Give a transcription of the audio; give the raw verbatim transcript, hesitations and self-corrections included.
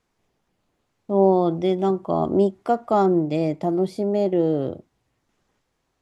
そう、で、なんかみっかかんで楽しめる